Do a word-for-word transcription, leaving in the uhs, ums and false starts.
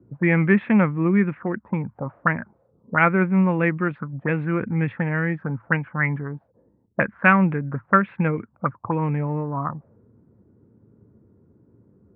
the ambition of Louis the Fourteenth of France, rather than the labors of Jesuit missionaries and French rangers, that sounded the first note of colonial alarm.